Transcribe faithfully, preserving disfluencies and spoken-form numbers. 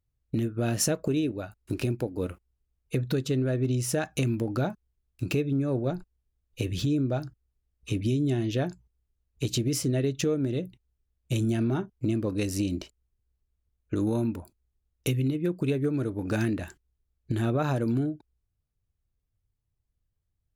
nibibaasa kuriibwa nk'empogoro. Ebitookye nibabiriisa emboga nk'ebinyobwa, ebihimba, ebyenyanja, ekibisi nari ekyomire, enyama n'emboga ezindi. Rubombo. Ebi n'ebyokurya by'omuri Buganda. Nihaba harimu